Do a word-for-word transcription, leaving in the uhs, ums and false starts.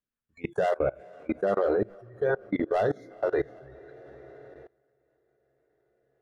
guitarra, guitarra elèctrica i baix elèctric.